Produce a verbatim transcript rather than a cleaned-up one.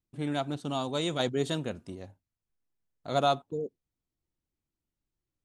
Field में आपने सुना होगा ये वाइब्रेशन करती है। अगर आपको